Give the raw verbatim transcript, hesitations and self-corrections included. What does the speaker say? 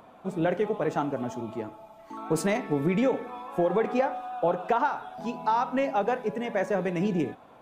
उस लड़के को परेशान करना शुरू किया। उसने वो वीडियो फॉरवर्ड किया और कहा कि आपने अगर इतने पैसे हमें नहीं दिए